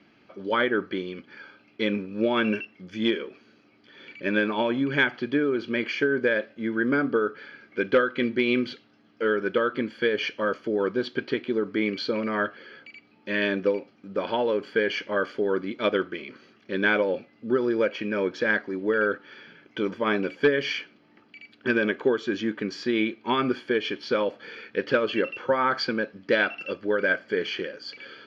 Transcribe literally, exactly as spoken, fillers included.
wider beam in one view. And then all you have to do is make sure that you remember the darkened beams or the darkened fish are for this particular beam sonar, and the, the hollowed fish are for the other beam. And that'll really let you know exactly where to find the fish. And then, of course, as you can see on the fish itself, it tells you approximate depth of where that fish is.